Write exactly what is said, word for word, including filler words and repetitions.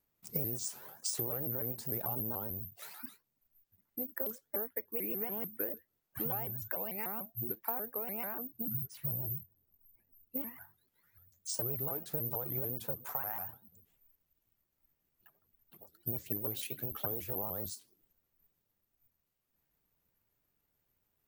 is surrendering to the unknown. It goes perfectly even with the lights going out, the car going out. That's right. Yeah. So we'd like to invite you into a prayer. And if you wish, you can close your eyes.